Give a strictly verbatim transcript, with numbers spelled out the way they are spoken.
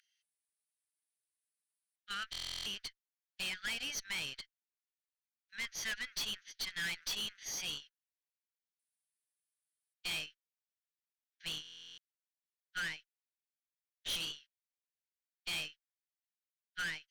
Eat. Be a lady's maid. mid seventeenth to nineteenth C. A. B. I. G. A. I.